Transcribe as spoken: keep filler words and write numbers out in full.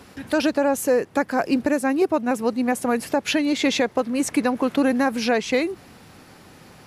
To, że teraz taka impreza nie pod nazwą Dni Miasta Malicjuta przeniesie się pod Miejski Dom Kultury na wrzesień,